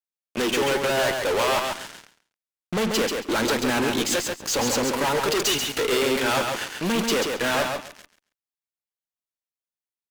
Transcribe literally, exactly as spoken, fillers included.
ในช่วงแรกแต่ว่าไม่เจ็บหลังจากนั้นอีกสักสองสามครั้งก็จะชินไปเองครับไม่เจ็บครับ